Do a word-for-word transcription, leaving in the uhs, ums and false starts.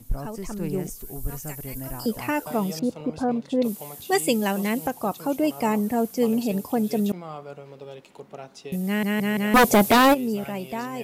เขาทำอยู่อีกค่าครองชีพที่เพิ่มขึ้นเมื่อสิ่งเหล่านั้นประกอบเข้าด้วยกันเราจึงเห็นคนจำนวนงานว่าจะได้มีรายได้